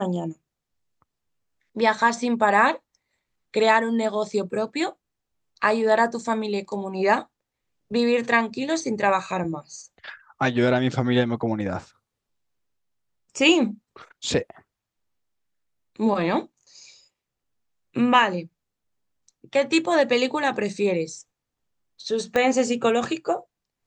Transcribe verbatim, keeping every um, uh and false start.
mañana. Viajar sin parar, crear un negocio propio, ayudar a tu familia y comunidad, vivir tranquilo sin trabajar más. Ayudar a mi familia y mi comunidad. ¿Sí? Sí. Bueno. Vale. ¿Qué tipo de película prefieres? ¿Suspense psicológico?